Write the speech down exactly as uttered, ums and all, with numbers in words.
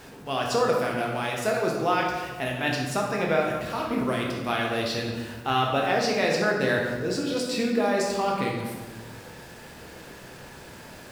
Well, I sort of found out why. It said it was blocked, and it mentioned something about a copyright violation. Uh, but as you guys heard there, this was just two guys talking